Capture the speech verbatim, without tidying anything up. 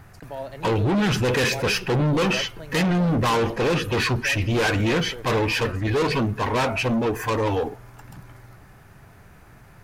Algunes d'aquestes tombes tenen d'altres de subsidiàries per als servidors enterrats amb el faraó.